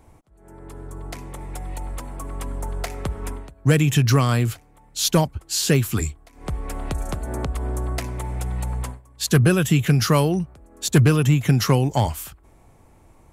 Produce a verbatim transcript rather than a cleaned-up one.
Ready to drive? Stop safely. Stability control. Stability control off.